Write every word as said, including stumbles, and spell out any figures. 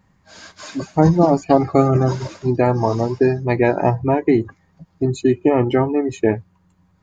چیزهایی را آسان کنانم نشوندن مانند مگر احمقی؟ این شکلی انجام نمیشه